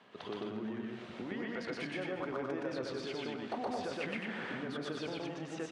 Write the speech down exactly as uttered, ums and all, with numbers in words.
Oui, parce que tu viens de présenter l'association des courts-circuits, une association d'initiative